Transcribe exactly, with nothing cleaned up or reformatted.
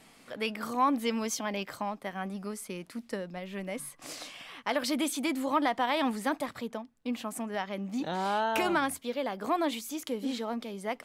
des grandes émotions à l'écran. Terre Indigo, c'est toute ma jeunesse. Alors j'ai décidé de vous rendre l'appareil en vous interprétant une chanson de R and B ah. que m'a inspiré La Grande Injustice que vit Jérôme Cahuzac